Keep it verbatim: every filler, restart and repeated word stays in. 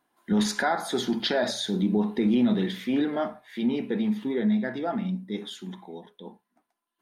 Lo scarso successo di botteghino del film finì per influire negativamente sul corto.